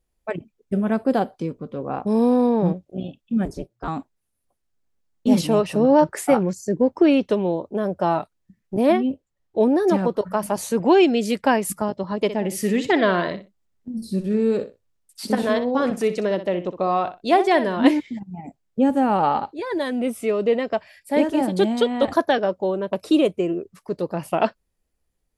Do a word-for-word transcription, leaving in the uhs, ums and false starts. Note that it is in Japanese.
ぱりとても楽だっていうことが、うん。本当に今実感、いや、小、いいね、この小学生文化。もすごくいいと思う。なんか、ね、ね、女のじゃあ、子とかさ、すごい短いスカート履いてたりするじゃない。するで下ないパしょンツ一枚だったりとか、嫌じゃなねい？ え、やだ、嫌なんですよ。で、なんか最やだよ近さ、ちょ、ちょっとね。肩がこう、なんか切れてる服とかさ、